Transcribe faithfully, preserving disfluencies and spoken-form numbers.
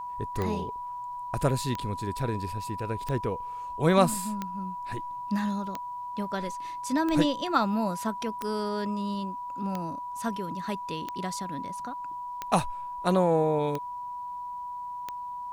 えっと、はい、新しい気持ちでチャレンジさせていただきたいと思います、うんうんうん、はい、なるほど、了解です。ちなみに今もう作曲にもう作業に入っていらっしゃるんですか？あ、あのー